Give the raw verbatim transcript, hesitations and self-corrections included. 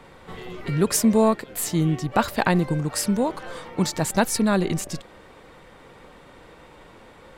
In Luxemburg ziehen die Bachvereinigung Luxemburg und das Nationale Institut